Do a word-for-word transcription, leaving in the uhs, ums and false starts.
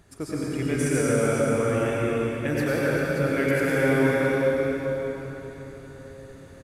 Discussed in the previous uh, answer, so let's uh,